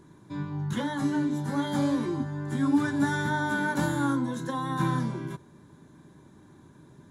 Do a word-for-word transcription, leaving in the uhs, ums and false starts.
Can't explain, you would not understand.